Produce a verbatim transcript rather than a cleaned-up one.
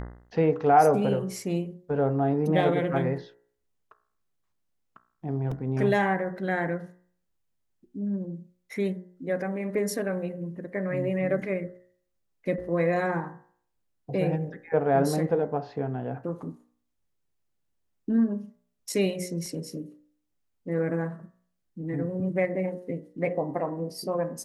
Sí, claro, Sí, pero, sí, pero no hay la dinero que pague verdad. eso, en mi opinión. Claro, claro. Mm, sí, yo también pienso lo mismo. Creo que no hay dinero Ujú. que, que pueda, Esa eh, gente que no realmente le sé. apasiona ya. Mm, sí, sí, sí, sí, de verdad. Tener un Ujú. nivel de, de, de compromiso demasiado